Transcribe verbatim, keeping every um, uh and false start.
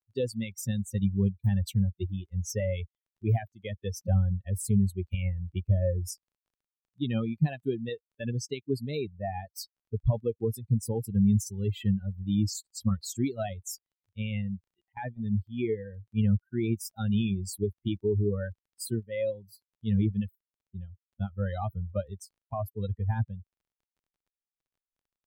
it does make sense that he would kind of turn up the heat and say, we have to get this done as soon as we can, because, you know, you kind of have to admit that a mistake was made, that the public wasn't consulted in the installation of these smart streetlights, and having them here, you know, creates unease with people who are surveilled, you know, even if, you know, not very often, but it's possible that it could happen.